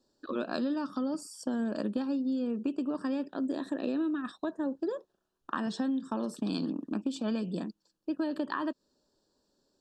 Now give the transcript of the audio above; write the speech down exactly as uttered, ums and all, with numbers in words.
قالوا لها خلاص ارجعي بيتِك بقى وخلّيها تقضّي آخر أيامها مع أخواتها وكده، علشان خلاص يعني ما فيش علاج يعني. هي ك كانت قاعدة